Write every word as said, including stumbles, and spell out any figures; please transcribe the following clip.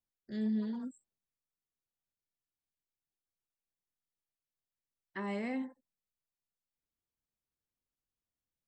Uhum. Ah, é?